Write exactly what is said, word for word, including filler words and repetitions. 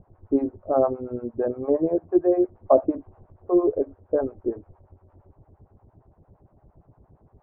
is on the menu today, but it's too expensive.